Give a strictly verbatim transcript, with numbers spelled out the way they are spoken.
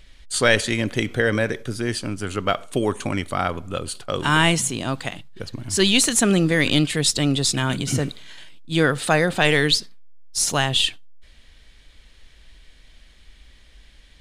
slash E M T paramedic positions, there's about four twenty-five of those total. I see. Okay. Yes, ma'am. So you said something very interesting just now. You said you're firefighters slash